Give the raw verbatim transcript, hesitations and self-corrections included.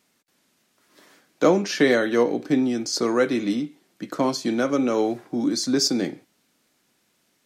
Don't share your opinions so readily, because you never know who is listening.